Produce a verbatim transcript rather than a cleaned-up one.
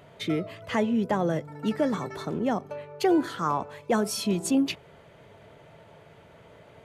时，他遇到了一个老朋友，正好要去京城。